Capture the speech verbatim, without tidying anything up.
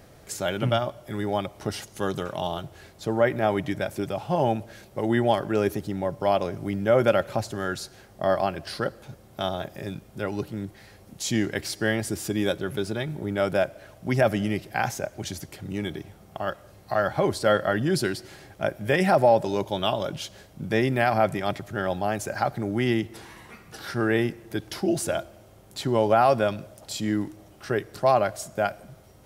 excited mm. about and we want to push further on. So right now we do that through the home, but we want really thinking more broadly. We know that our customers are on a trip uh, and they're looking to experience the city that they're visiting. We know that we have a unique asset, which is the community. Our, our hosts, our, our users, uh, they have all the local knowledge. They now have the entrepreneurial mindset. How can we create the tool set to allow them to create products that